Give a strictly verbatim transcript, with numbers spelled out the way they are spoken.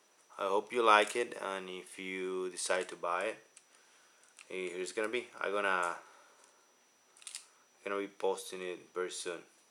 I hope you like it, and if you decide to buy it, here's gonna be. I'm gonna gonna be posting it very soon.